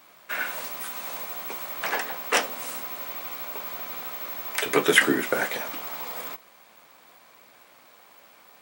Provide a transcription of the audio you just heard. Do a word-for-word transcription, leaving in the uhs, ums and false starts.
to put the screws back in.